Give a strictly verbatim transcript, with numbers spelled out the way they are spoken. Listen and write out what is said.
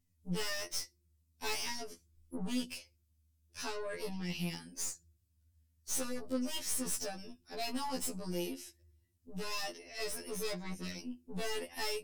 that I have weak power in my hands. So a belief system, and I know it's a belief, that is, is everything, that I